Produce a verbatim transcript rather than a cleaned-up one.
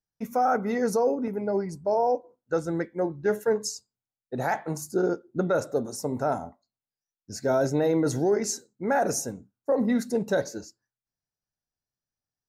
Five years old, even though he's bald, doesn't make no difference. It happens to the best of us sometimes. This guy's name is Royce Madison from Houston, Texas.